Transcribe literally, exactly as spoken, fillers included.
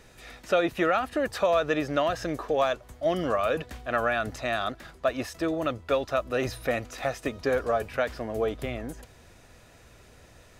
So if you're after a tyre that is nice and quiet on road and around town, but you still want to belt up these fantastic dirt road tracks on the weekends,